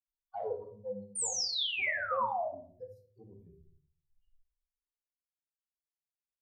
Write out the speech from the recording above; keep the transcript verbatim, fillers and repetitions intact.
aérodynamiquement pour atteindre une vitesse élevée.